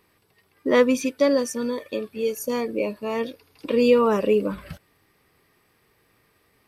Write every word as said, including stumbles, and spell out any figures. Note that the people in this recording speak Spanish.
La visita a la zona empieza al viajar río arriba.